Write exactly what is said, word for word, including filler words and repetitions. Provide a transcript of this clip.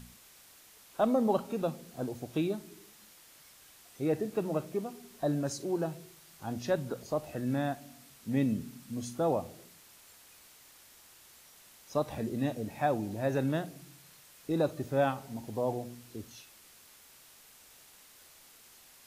أما المركبة الأفقية هي تلك المركبة المسؤولة عن شد سطح الماء من مستوى سطح الإناء الحاوي لهذا الماء إلى ارتفاع مقداره H.